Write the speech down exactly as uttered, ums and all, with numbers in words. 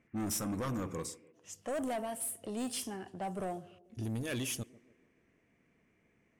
Ну, самый главный вопрос. Что для вас лично добро? Для меня лично